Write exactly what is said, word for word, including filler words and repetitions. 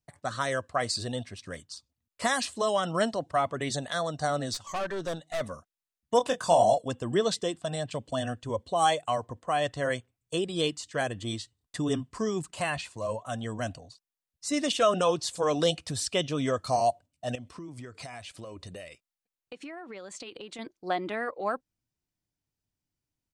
the higher prices and interest rates. Cash flow on rental properties in Allentown is harder than ever. Book a call with the Real Estate Financial Planner to apply our proprietary eighty-eight strategies to improve cash flow on your rentals. See the show notes for a link to schedule your call and improve your cash flow today. If you're a real estate agent, lender, or